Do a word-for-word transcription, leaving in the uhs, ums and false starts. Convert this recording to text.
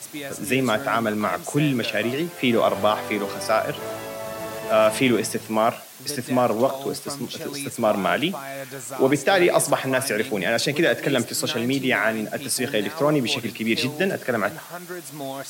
زي ما أتعامل مع كل مشاريعي، في له أرباح، في له خسائر، في له استثمار استثمار وقت واستثمار مالي، وبالتالي أصبح الناس يعرفوني. أنا عشان كده أتكلم في السوشيال ميديا عن التسويق الإلكتروني بشكل كبير جدا، أتكلم عن